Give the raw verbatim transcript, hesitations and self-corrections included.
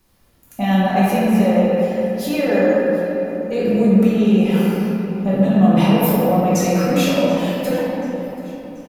And I think that here it would be, at minimum, helpful, I might say crucial,